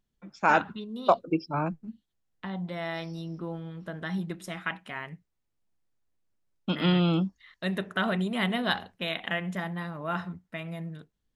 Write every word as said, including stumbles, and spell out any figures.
saat Tapi ini tok di sana. ada nyinggung tentang hidup sehat kan. Nah, Mm-mm. untuk tahun ini ada nggak kayak rencana, wah pengen